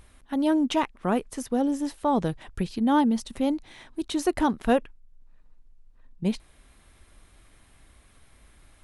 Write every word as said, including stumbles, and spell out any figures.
And young Jack writes as well as his father, pretty nigh, Mister Finn, which is a comfort. Miss